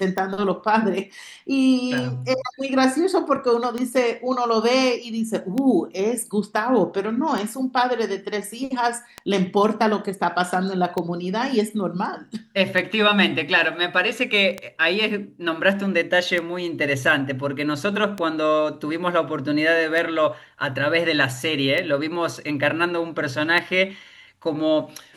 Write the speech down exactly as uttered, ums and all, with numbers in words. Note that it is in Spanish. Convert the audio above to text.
representando a los padres. Y claro. Es muy gracioso porque uno dice, uno lo ve y dice, uh, es Gustavo, pero no, es un padre de tres hijas, le importa lo que está pasando en la comunidad y es normal. Efectivamente, claro, me parece que ahí es, nombraste un detalle muy interesante, porque nosotros cuando tuvimos la oportunidad de verlo a través de la serie, lo vimos encarnando un personaje como